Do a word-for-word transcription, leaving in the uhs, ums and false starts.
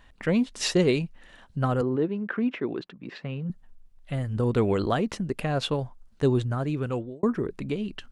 Strange to say, not a living creature was to be seen, and though there were lights in the castle, there was not even a warder at the gate.